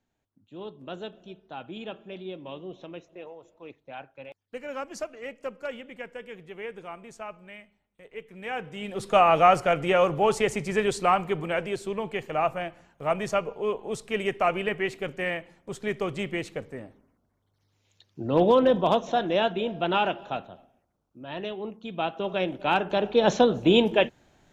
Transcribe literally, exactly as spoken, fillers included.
जो मजहब की ताबीर अपने लिए मौजू समझते हो उसको इख्तियार करें। लेकिन गांधी साहब एक तबका ये भी कहता है कि जावेद गांधी साहब ने एक नया दीन उसका आगाज कर दिया और बहुत सी ऐसी चीजें जो इस्लाम के बुनियादी असूलों के खिलाफ हैं, गांधी साहब उसके लिए तावीलें पेश करते हैं, उसके लिए तौजीह पेश करते हैं। लोगों ने बहुत सा नया दीन बना रखा था, मैंने उनकी बातों का इनकार करके असल दीन का